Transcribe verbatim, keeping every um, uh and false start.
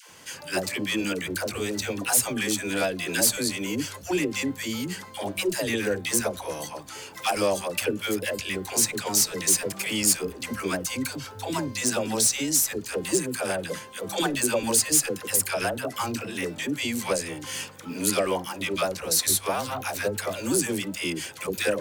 La tribune du quatre-vingtième Assemblée générale des Nations unies où les deux pays ont étalé leur désaccord. Alors, quelles peuvent être les conséquences de cette crise diplomatique? Comment désamorcer cette désescalade? Comment désamorcer cette escalade entre les deux pays voisins? Nous allons en débattre ce soir avec nos invités, Dr